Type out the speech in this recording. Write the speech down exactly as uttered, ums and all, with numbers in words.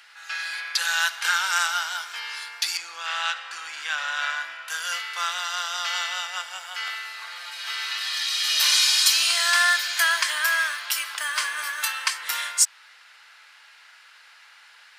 Datang di waktu yang tepat. Di antara kita